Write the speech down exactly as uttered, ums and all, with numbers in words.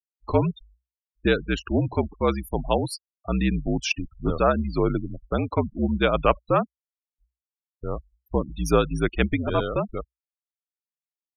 kommt, der, der Strom kommt quasi vom Haus an den Bootssteg, wird ja. da in die Säule gemacht. Dann kommt oben der Adapter, ja. von dieser, dieser Camping-Adapter. Ja, ja, ja.